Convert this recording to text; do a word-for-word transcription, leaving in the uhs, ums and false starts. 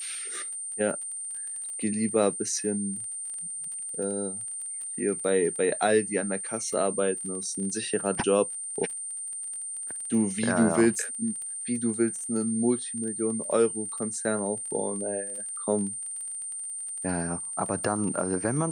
Ja, geh lieber ein bisschen äh, hier bei, bei Aldi an der Kasse arbeiten. Das ist ein sicherer Job. Du, wie ja, du ja. willst, wie du willst einen Multimillionen-Euro-Konzern aufbauen, ey, komm. Ja, ja, aber dann, also wenn man